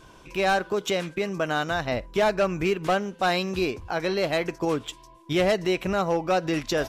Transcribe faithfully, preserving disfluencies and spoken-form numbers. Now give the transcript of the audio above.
KKR को champion बनाना है। क्या गंभीर बन पाएंगे अगले हेड कोच? यह देखना होगा दिलचस्प।